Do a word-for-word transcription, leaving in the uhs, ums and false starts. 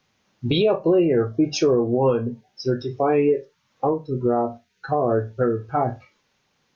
Be A Player features one certified autograph card per pack.